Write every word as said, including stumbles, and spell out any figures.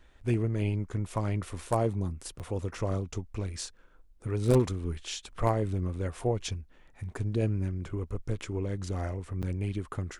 They remained confined for five months before the trial took place, the result of which deprived them of their fortune and condemned them to a perpetual exile from their native country.